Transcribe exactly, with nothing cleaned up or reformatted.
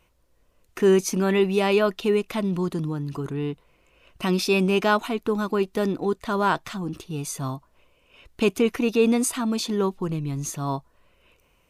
그 증언을 위하여 계획한 모든 원고를 당시에 내가 활동하고 있던 오타와 카운티에서 배틀크릭에 있는 사무실로 보내면서